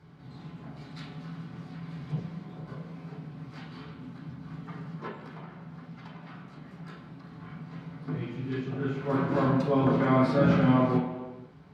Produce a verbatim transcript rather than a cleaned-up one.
Judicial District Court Department twelve, John Session.